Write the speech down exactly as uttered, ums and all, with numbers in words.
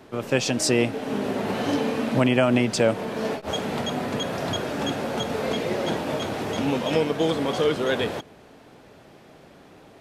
Efficiency when you don't need to. I'm on the balls of my toes already.